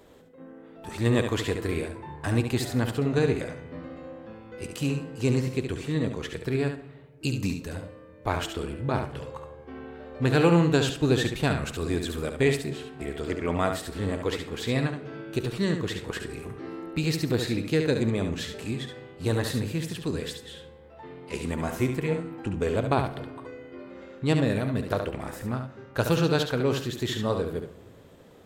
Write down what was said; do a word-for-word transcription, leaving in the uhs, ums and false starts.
Το χίλια εννιακόσια τρία ανήκε στην Αυστρο-Ουγγαρία. Εκεί γεννήθηκε το χίλια εννιακόσια τρία η Ντίτα Πάστορι Μπάρτοκ. Μεγαλώνοντας σπούδασε πιάνο στο Οδείο της Βουδαπέστης, πήρε το δίπλωμά της το χίλια εννιακόσια είκοσι ένα και το χίλια εννιακόσια είκοσι δύο πήγε στη Βασιλική Ακαδημία Μουσικής για να συνεχίσει τις σπουδές της. Έγινε μαθήτρια του Μπέλα Μπάρτοκ. Μια μέρα μετά το μάθημα, καθώς ο δάσκαλός της τη συνόδευε